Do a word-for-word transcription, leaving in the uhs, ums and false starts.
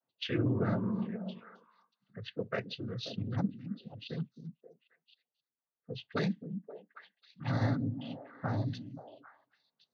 Let's go back to this. Let's play. And, and.